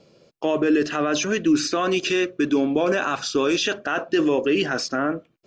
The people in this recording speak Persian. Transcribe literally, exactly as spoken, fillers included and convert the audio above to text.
قابل توجه دوستانی که به دنبال افزایش قد واقعی هستند